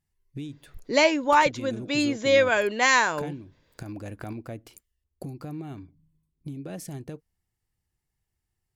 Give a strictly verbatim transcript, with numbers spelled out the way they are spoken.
Lay white with B zero now. Kanu kamgari kamkati. Kunka mam. Nimba santa